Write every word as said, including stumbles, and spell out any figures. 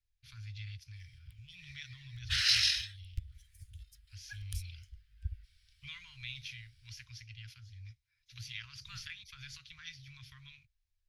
fazer direito, né? Não no mesmo, não no mesmo tempo que, assim, normalmente você conseguiria fazer, né? Tipo assim, elas conseguem fazer, só que mais de uma forma